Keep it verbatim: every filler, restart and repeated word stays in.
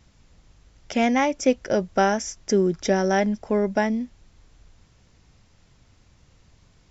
Can I Take A Bus to Jalan Korban